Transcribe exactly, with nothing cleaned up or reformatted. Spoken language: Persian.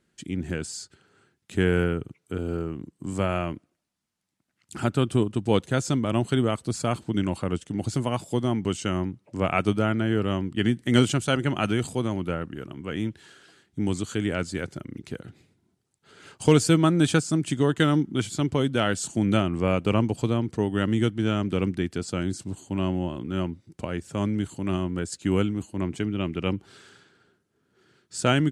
این حس که و حتی تو تو پادکستم برام خیلی وقتا سخت بود این آخرش که می‌خواستم فقط خودم باشم و ادا در نیارم، یعنی انگار داشتم سعی می‌کردم ادای خودم رو در بیارم و این این موضوع خیلی اذیتم می‌کرد. خلاصه من نشستم چیکار کردم؟ نشستم پای درس خوندن و دارم با خودم پروگرامینگ یاد میدم، دارم دیتا ساینس میخونم و نمیدونم پایتون میخونم، اس کیو ال میخونم، چه میدونم، دارم سعی